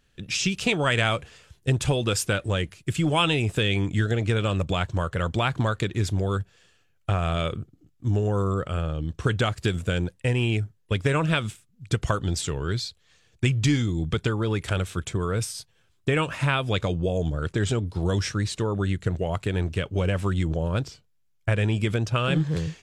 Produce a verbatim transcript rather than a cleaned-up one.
she came right out and told us that, like, if you want anything, you're going to get it on the black market. Our black market is more uh, more um, productive than any, like, they don't have department stores. They do, but they're really kind of for tourists. They don't have like a Walmart. There's no grocery store where you can walk in and get whatever you want at any given time. Mm-hmm.